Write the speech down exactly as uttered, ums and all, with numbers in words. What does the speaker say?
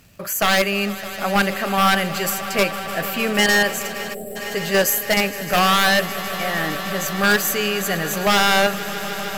Exciting. I wanted to come on and just take a few minutes to just thank God and His mercies and His love